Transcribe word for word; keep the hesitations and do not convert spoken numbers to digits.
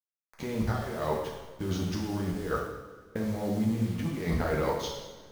gang hideout, there's a jewelry there. And while we need to do gang hideouts,